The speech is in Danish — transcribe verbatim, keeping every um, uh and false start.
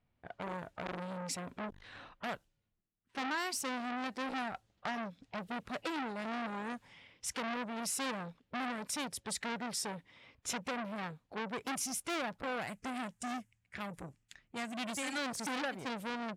og, og hænge sammen. Og for mig så handler det her om, at vi på en eller anden måde skal mobilisere minoritetsbeskyttelse til den her gruppe. Insistere på, at det her de krav på. Ja, fordi du stiller, stiller telefonen